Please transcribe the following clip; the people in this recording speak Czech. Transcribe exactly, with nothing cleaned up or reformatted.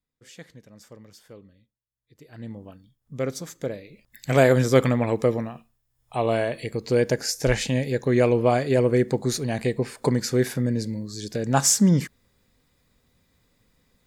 Všechny Transformers filmy, i ty animovaný. Birds of Prey, ale já vím, že to jako nemohla úplně ona, ale jako to je tak strašně jako jalová, jalový pokus o nějaký jako komiksový feminismus, že to je na smích.